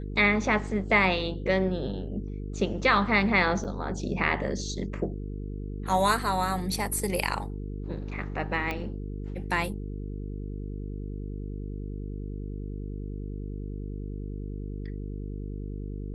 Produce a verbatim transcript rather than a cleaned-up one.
那下次再跟你请教看看有什么其他的食谱。好啊好啊，我们下次聊。嗯，好，拜拜拜拜。